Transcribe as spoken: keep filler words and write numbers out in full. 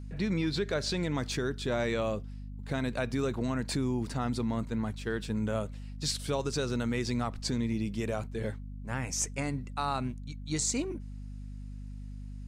I do music. I sing in my church. I uh, kind of I do like one or two times a month in my church, and uh, just saw this as an amazing opportunity to get out there. Nice. And um, you, you seem